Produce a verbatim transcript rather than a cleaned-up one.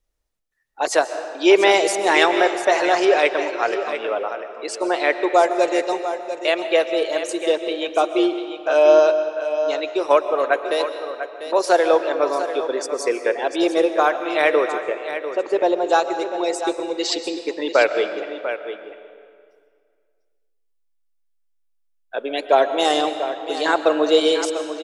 अच्छा, ये मैं इसमें आया हूँ, मैं पहला ही आइटम उठा लेता हूँ, ये वाला। इसको मैं ऐड टू कार्ट कर देता हूँ। एम कैफे, एमसी कैफे, ये काफी यानी कि हॉट प्रोडक्ट है, बहुत सारे लोग अमेज़न के ऊपर इसको सेल कर रहे हैं। अब ये मेरे कार्ट में ऐड हो चुके हैं। सबसे पहले मैं जाके देखूंगा इसके ऊपर मुझे शिपिंग कितनी पड़ रही है। अभी मैं कार्ट में आया हूँ, तो यहाँ पर मुझे ये